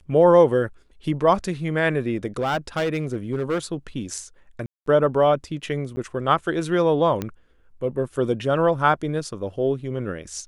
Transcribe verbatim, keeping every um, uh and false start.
Moreover, he brought to humanity the glad tidings of universal peace, and spread abroad teachings which were not for Israel alone, but were for the general happiness of the whole human race.